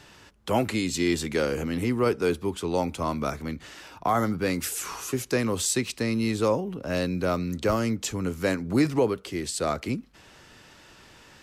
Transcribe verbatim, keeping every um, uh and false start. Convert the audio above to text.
donkeys years ago. I mean, he wrote those books a long time back. I mean, I remember being fifteen or sixteen years old and um, going to an event with Robert Kiyosaki.